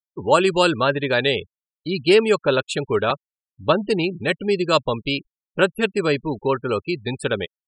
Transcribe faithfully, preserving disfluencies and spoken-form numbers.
Volleyball మాదిరిగానే ఈ game యొక్క లక్ష్యం కూడా బంతిని నెట్ మీదుగా పంపి ప్రత్యర్థి వైపు కోర్టులోకి దించడమే.